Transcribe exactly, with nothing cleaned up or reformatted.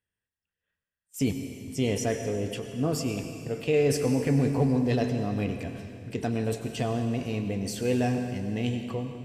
Sí, sí, exacto, de hecho, no, sí, creo que es como que muy común de Latinoamérica, porque también lo he escuchado en, en Venezuela, en México.